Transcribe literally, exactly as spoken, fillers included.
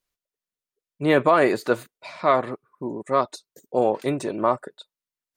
Nearby is the Bharurat or Indian market.